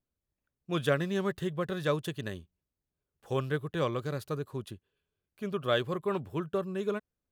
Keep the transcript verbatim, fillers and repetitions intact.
ମୁଁ ଜାଣିନି ଆମେ ଠିକ୍ ବାଟରେ ଯାଉଚେ କି ନାଇଁ । ଫୋନ୍‌ରେ ଗୋଟେ ଅଲଗା ରାସ୍ତା ଦେଖଉଚି, କିନ୍ତୁ ଡ୍ରାଇଭର କ'ଣ ଭୁଲ୍ ଟର୍ଣ୍ଣ ନେଇଗଲାଣି ।